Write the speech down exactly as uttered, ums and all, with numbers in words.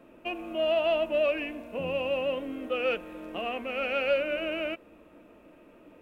nuovo in fonde a me